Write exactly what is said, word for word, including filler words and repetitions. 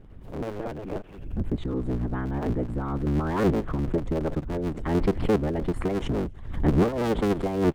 Officials in Havana and exiles in Miami conflict over proposed anti-Cuba legislation, and William J.